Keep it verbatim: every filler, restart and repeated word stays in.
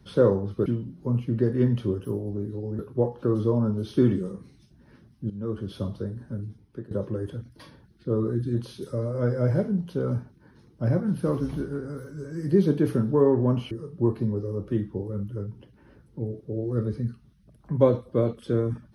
cells, but you, once you get into it, all the, all the, what goes on in the studio, you notice something and pick it up later. So it, it's, uh, I, I haven't, uh, I haven't felt it, uh, it is a different world once you're working with other people and, and or, or everything. But, but, uh,